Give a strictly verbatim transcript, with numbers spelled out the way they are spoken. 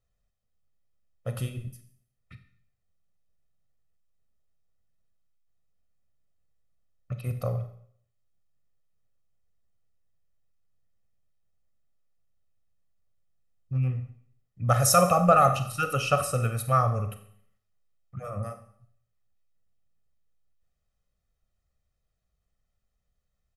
اكيد. اكيد طبعا. مم. بحسها بتعبر عن شخصية الشخص اللي بيسمعها برضه. آه، آه.